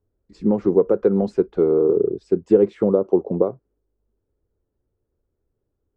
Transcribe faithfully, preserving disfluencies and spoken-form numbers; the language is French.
Effectivement, je ne vois pas tellement cette, euh, cette direction-là pour le combat.